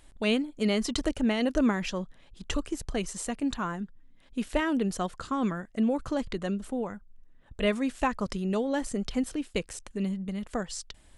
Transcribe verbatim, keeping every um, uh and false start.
When, in answer to the command of the marshal, he took his place a second time, he found himself calmer and more collected than before, but every faculty no less intensely fixed than it had been at first.